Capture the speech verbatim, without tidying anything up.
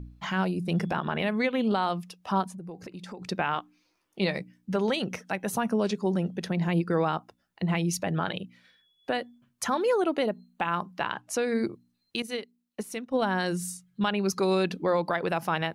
how you think about money. And I really loved parts of the book that you talked about, you know, the link, like the psychological link between how you grew up and how you spend money. But tell me a little bit about that. So is it as simple as money was good, we're all great with our finance,